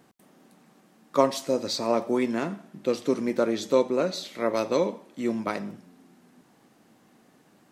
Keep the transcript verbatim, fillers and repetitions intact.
Consta de sala-cuina, dos dormitoris dobles, rebedor i un bany.